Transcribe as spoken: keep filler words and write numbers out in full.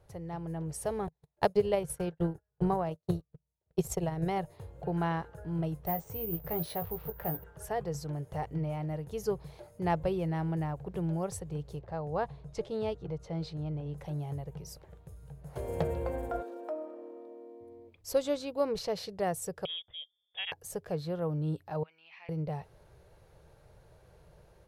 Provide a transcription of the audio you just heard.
namu na musamman Abdullahi Saidu, mawaƙi Islamer kuma mai tasiri kan shafuffukan sada zumunta na yanar gizo, na bayyana mana gudunmuwarsa da yake kawowa cikin yaƙi da canjin yanayi kan yanar gizo. Sojoji goma sha shida suka, suka ji rauni a wani harin da